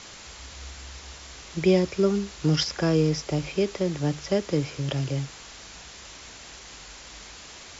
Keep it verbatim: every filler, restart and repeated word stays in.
биатлон мужская эстафета двадцатое февраля